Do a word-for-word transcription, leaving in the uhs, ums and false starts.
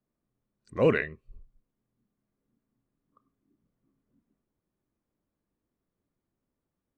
Loading?